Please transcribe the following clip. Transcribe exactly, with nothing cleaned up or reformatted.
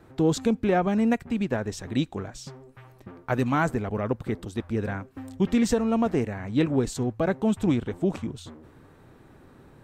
todos que empleaban en actividades agrícolas. Además de elaborar objetos de piedra, utilizaron la madera y el hueso para construir refugios.